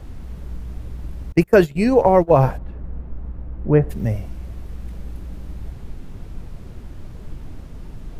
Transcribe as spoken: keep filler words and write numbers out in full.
Because you are what? With me.